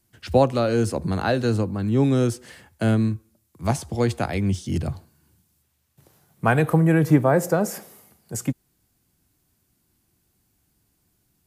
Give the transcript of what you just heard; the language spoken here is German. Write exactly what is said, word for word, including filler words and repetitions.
Sportler ist, ob man alt ist, ob man jung ist. Ähm, was bräuchte eigentlich jeder? Meine Community weiß das. Es gibt